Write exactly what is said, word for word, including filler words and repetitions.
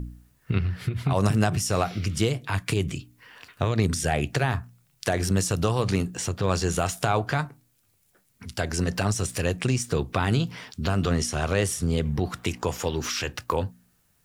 A ona napísala, kde a kedy. Hovorím, zajtra. Tak sme sa dohodli, sa to volá, že zastávka. Tak sme tam sa stretli s tou pani. Dan donesla resne, buchty, kofolu, všetko.